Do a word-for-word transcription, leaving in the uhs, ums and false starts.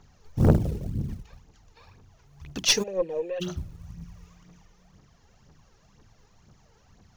Почему он умер?